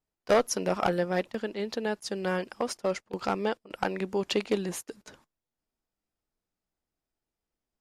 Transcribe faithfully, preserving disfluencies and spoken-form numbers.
Dort sind auch alle weiteren internationalen Austauschprogramme und Angebote gelistet.